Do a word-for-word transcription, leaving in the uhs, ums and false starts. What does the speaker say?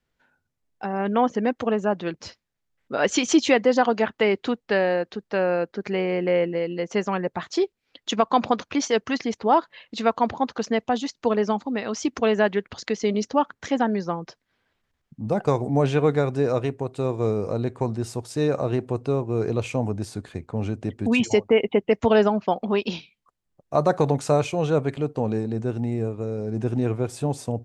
Euh, non, c'est même pour les adultes. Bah, Si, si tu as déjà regardé toutes, euh, toutes, euh, toutes les, les, les, les saisons et les parties, tu vas comprendre plus, plus l'histoire et tu vas comprendre que ce n'est pas juste pour les enfants, mais aussi pour les adultes, parce que c'est une histoire très amusante. D'accord. Moi, j'ai regardé Harry Potter euh, à l'école des sorciers, Harry Potter euh, et la chambre des secrets quand j'étais Oui, petit. c'était, c'était pour les enfants, oui. Ah, d'accord. Donc, ça a changé avec le temps. Les, les dernières, euh, les dernières versions sont